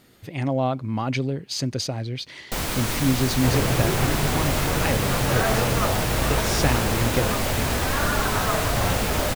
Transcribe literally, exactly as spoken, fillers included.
analog modular synthesizers infuses music with that quantifiable sound you get.